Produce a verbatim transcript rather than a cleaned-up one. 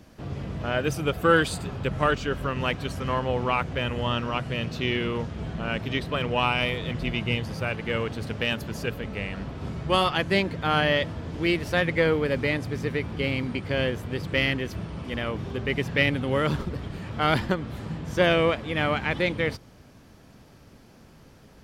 Uh, this is the first departure from like just the normal Rock Band one, Rock Band two. Uh, could you explain why M T V Games decided to go with just a band-specific game? Well, I think uh, we decided to go with a band-specific game because this band is, you know, the biggest band in the world. um, so, you know, I think there's